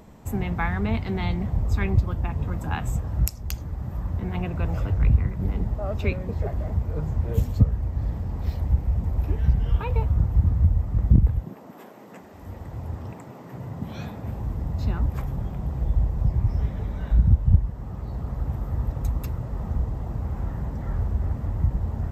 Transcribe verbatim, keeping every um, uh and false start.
in the environment, and then starting to look back towards us. And I'm gonna go ahead and click right here, and then oh, treat. That's good. Sorry. Find it. Chill.